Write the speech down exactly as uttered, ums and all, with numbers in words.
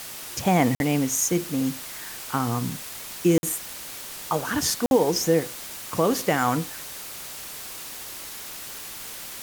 ten, her name is Sydney, um, is a lot of schools, they're closed down.